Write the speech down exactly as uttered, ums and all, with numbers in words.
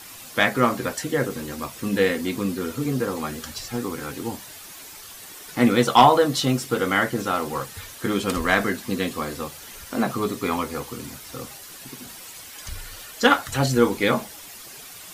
백그라운드가 특이하거든요. 막 군대 미군들 흑인들하고 많이 같이 살고 그래가지고. Anyways, all them chinks put Americans out of work. 그리고 저는 랩을 굉장히 좋아해서 맨날 그거 듣고 영어를 배웠거든요. So. 자, 다시 들어볼게요.